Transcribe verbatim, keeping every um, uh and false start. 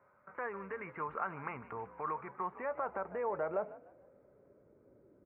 de un delicioso alimento, por lo que procede a tratar de devorarlas